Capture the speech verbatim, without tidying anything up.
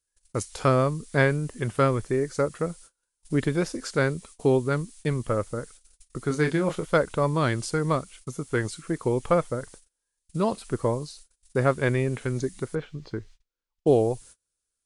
as term, end, infirmity, et cetera, we to this extent call them imperfect, because they do not affect our mind so much as the things which we call perfect, not because they have any intrinsic deficiency, or